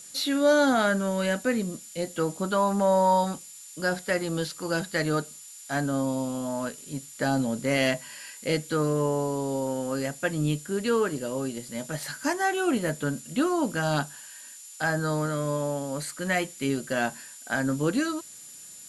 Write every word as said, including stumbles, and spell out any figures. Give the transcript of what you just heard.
私は、あの、やっぱり、えっと、子供がふたり、息子がふたりお、あの、いたので、えっと、やっぱり肉料理が多いですね。やっぱり魚料理だと量が、あの、少ないっていうか、あの、ボリューム